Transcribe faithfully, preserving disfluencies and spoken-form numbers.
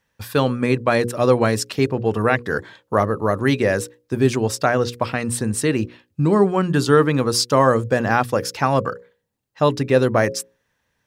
a film made by its otherwise capable director, Robert Rodriguez, the visual stylist behind Sin City, nor one deserving of a star of Ben Affleck's caliber. Held together by its